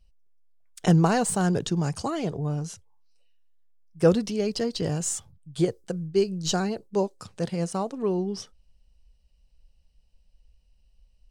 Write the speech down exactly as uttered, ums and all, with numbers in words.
And my assignment to my client was go to D H H S, get the big giant book that has all the rules,